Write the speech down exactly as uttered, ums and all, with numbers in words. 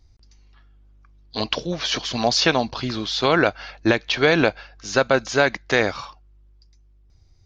On trouve sur son ancienne emprise au sol l'actuelle Szabadság tér.